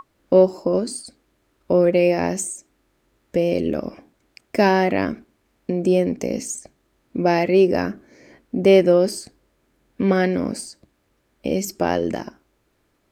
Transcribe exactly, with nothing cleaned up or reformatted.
ojos, orejas, pelo, cara, dientes, barriga, dedos, manos, espalda.